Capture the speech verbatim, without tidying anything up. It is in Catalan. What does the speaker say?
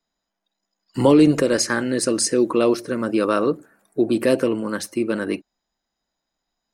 Molt interessant és el seu claustre medieval, ubicat al monestir benedictí.